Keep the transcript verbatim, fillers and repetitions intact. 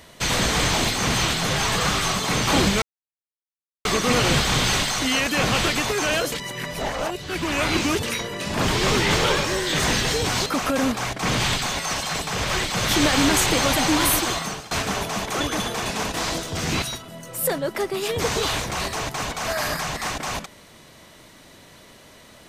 ことなら家で畑耕す。あんた小屋に心決まりましてございます。その輝きに